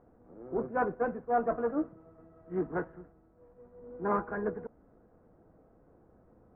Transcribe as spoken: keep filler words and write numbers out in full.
పూర్తిగా విశ్రాంతి తీసుకోవాలని చెప్పలేదు. ఈ భ్రష్టు నా కళ్ళెదుట